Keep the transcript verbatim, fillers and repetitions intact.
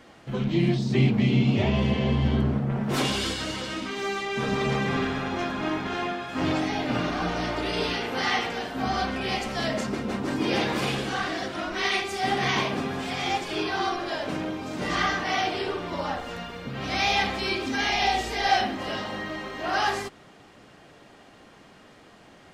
The new C B N.